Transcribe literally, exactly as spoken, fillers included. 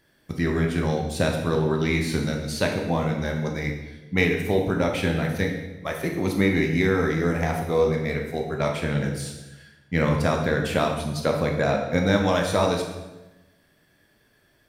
with the original sarsaparilla release, and then the second one, and then when they made it full production, I think I think it was maybe a year or a year and a half ago, they made it full production, and it's, you know, it's out there at shops and stuff like that. And then when I saw this